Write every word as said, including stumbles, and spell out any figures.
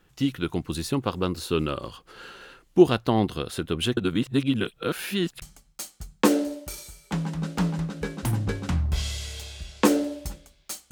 de composition par bande sonore. Pour atteindre cet objectif,